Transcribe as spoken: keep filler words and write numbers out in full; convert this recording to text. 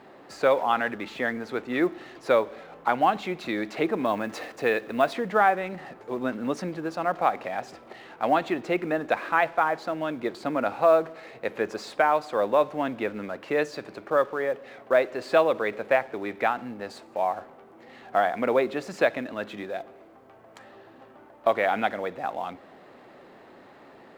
So honored to be sharing this with you. So I want you to take a moment to, unless you're driving and listening to this on our podcast, I want you to take a minute to high-five someone, give someone a hug. If it's a spouse or a loved one, give them a kiss if it's appropriate, right, to celebrate the fact that we've gotten this far. All right, I'm going to wait just a second and let you do that. Okay, I'm not going to wait that long.